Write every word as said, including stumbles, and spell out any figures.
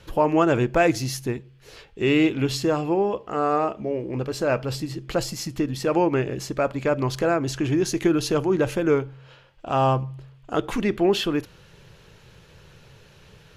trois mois n'avait pas existé. Et le cerveau a, bon, on appelle ça la plasticité du cerveau, mais c'est pas applicable dans ce cas-là. Mais ce que je veux dire, c'est que le cerveau, il a fait le, euh, un coup d'éponge sur les